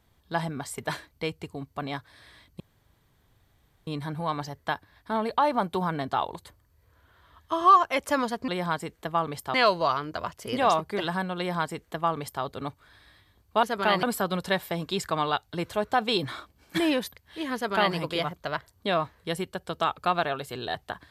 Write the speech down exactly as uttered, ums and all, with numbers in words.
lähemmäs sitä deittikumppania, niin hän huomasi, että hän oli aivan tuhannen taulut. Aha, että semmoiset oli ihan sitten valmistautunut. Neuvoa antavat siitä. Joo, sitten. Kyllä, hän oli ihan sitten valmistautunut. Semmoinen... Valmistautunut treffeihin kiskomalla litroittaa viinaa. Niin just, ihan semmoinen niin kuin viehättävä. Joo, ja sitten tota, kaveri oli silleen, että